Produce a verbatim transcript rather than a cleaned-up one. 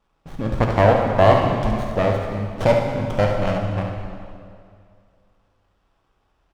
und verkaufen Waren und Dienstleistungen kostenlos und preisnah.